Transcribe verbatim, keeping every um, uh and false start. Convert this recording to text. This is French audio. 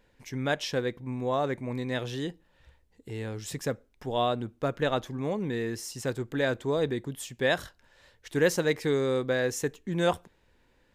tu matches avec moi, avec mon énergie. Et euh, je sais que ça pourra ne pas plaire à tout le monde, mais si ça te plaît à toi, eh ben, écoute, super. Je te laisse avec euh, bah, cette une heure.